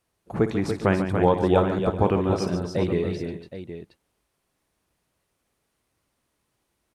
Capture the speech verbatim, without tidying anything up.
quickly sprang toward the young hippopotamus and ate it.